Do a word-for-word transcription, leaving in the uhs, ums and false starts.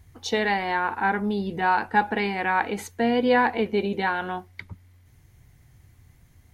Cerea, Armida, Caprera, Esperia ed Eridano.